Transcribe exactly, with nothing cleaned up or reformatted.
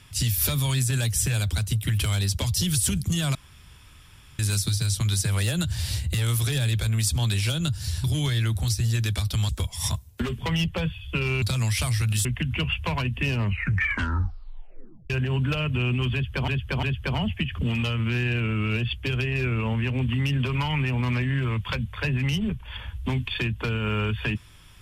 favoriser l'accès à la pratique culturelle et sportive, soutenir la des associations de Sévrienne et œuvrer à l'épanouissement des jeunes. Gros est le conseiller département sport. Le premier pass euh, en charge du culture sport a été un succès. Aller au-delà de nos espérances, espérances puisqu'on avait euh, espéré euh, environ dix mille demandes et on en a eu euh, près de treize mille. Donc c'est euh, ça a été